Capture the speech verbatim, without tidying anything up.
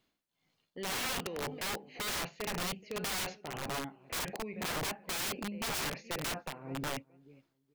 L'anno dopo fu al servizio della Spada, per cui combatté in diverse battaglie.